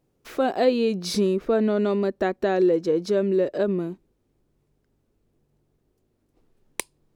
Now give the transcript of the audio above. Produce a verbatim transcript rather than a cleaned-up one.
Fe eye dzĩ ƒe nɔnɔmetata le dzedzem le eme.